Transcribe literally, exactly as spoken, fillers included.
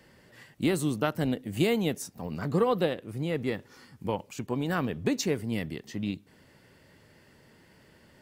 Jezus da ten wieniec, tą nagrodę w niebie, bo przypominamy, bycie w niebie, czyli